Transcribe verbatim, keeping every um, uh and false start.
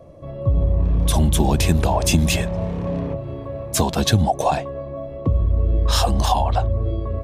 从昨天到今天，走得这么快，很好了。